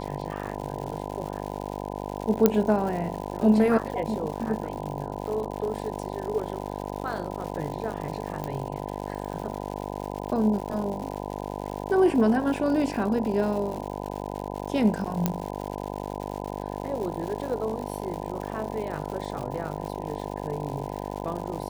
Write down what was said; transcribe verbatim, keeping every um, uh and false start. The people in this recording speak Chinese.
这是韩文，这个是不韩的。我不知道哎，我没有。也是有咖啡因的，都都是其实如果是换了的话，本质上还是咖啡因。哦 no， 那为什么他们说绿茶会比较健康呢？哎，我觉得这个东西，比如说咖啡啊，喝少量，它确实是可以帮助消